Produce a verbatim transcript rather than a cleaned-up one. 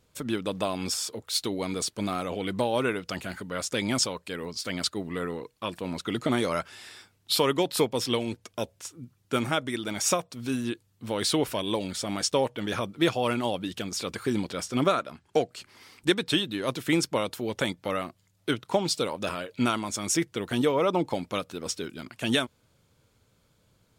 förbjuda dans och ståendes på nära håll i barer, utan kanske börja stänga saker och stänga skolor och allt vad man skulle kunna göra. Så har det gått så pass långt att den här bilden är satt. Vi var i så fall långsamma i starten. Vi, hade, vi har en avvikande strategi mot resten av världen. Och det betyder ju att det finns bara två tänkbara utkomster av det här när man sen sitter och kan göra de komparativa studierna. Kan jäm-